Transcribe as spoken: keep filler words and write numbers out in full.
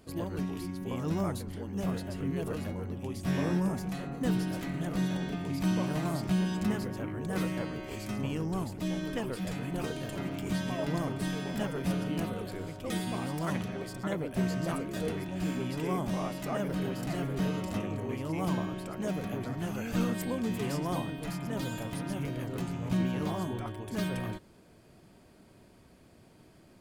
Never, voices be alone. Never, ever, never, never, the voices be alone. Never, ever, never, never, the voices be alone. Never, ever, never, ever, the voices be alone. Never, ever, never, ever, the voices be alone. Never, ever, never, ever, the voices be alone. Never, ever, never, ever, be alone. Never, ever, never, ever, be alone. Never, ever, never, ever, be alone. Never, ever, never, ever, be alone. Never, ever.